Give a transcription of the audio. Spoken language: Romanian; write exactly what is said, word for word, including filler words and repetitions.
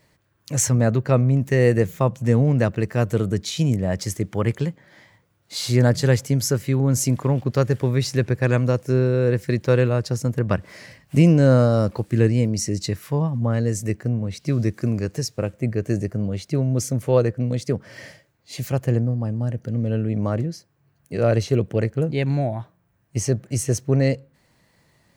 să-mi aduc aminte de fapt de unde a plecat rădăcinile acestei porecle și în același timp să fiu în sincron cu toate poveștile pe care le-am dat referitoare la această întrebare. Din uh, copilărie mi se zice foa, mai ales de când mă știu, de când gătesc, practic gătesc de când mă știu, mă sunt foa de când mă știu. Și fratele meu mai mare, pe numele lui Marius, are și el o poreclă. E Moa. Îi se, îi se spune